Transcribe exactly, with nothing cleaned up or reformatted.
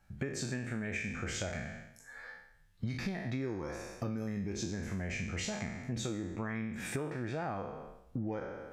bits of information per second. You can't deal with a million bits of information per second. And so your brain filters out what